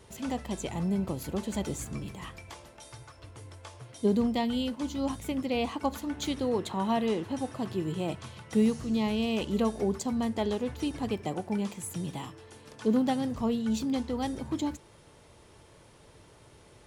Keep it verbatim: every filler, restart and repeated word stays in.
생각하지 않는 것으로 조사됐습니다. 노동당이 호주 학생들의 학업 성취도 저하를 회복하기 위해 교육 분야에 일억 오천만 달러를 투입하겠다고 공약했습니다. 노동당은 거의 이십 년 동안 호주 학생